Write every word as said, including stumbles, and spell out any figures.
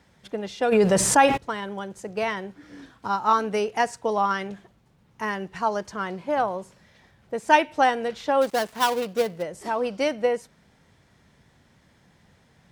I'm just going to show you the site plan once again uh, on the Esquiline and Palatine Hills. The site plan that shows us how he did this. How he did this